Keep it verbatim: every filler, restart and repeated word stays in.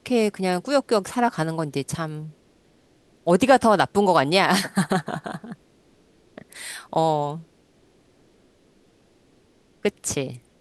이렇게 그냥 꾸역꾸역 살아가는 건데 참 어디가 더 나쁜 것 같냐? 어, 그치.